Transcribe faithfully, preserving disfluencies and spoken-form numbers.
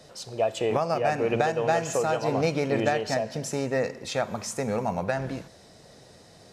Gerçi Valla ben, ben, ben sadece ne gelir derken kimseyi de şey yapmak istemiyorum ama ben bir